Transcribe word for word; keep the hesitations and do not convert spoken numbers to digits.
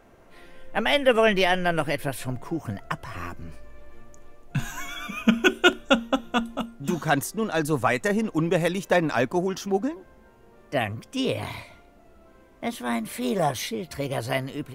Am Ende wollen die anderen noch etwas vom Kuchen abhaben. Du kannst nun also weiterhin unbehelligt deinen Alkohol schmuggeln? Dank dir. Es war ein Fehler, Schildträger seinen üblichen